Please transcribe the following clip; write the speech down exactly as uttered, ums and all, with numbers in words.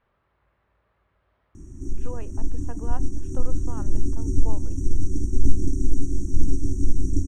Джой, а ты согласна, что Руслан бестолковый?